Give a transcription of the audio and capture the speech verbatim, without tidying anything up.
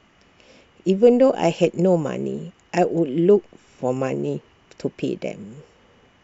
even though I had no money I would look for money to pay them